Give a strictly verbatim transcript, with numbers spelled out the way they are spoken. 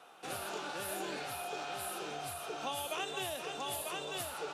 پابنده پابنده